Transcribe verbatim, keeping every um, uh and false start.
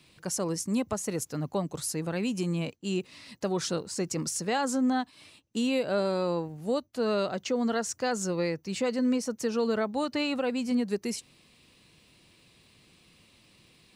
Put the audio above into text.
касалось непосредственно конкурса Евровидения и того, что с этим связано. И э, вот э, о чем он рассказывает. Еще один месяц тяжелой работы. Евровидение две тысячи